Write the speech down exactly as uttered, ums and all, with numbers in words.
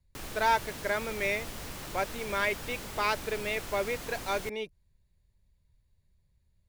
यात्राक क्रममे पति माटिक पात्रमे पवित्र अग्निक